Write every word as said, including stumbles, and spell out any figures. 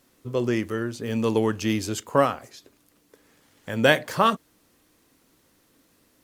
believers in the Lord Jesus Christ. And that con-